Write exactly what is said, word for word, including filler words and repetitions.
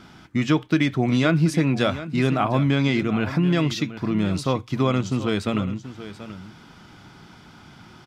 유족들이 동의한 희생자 칠십구 명의 이름을 한 명씩 부르면서 기도하는 순서에서는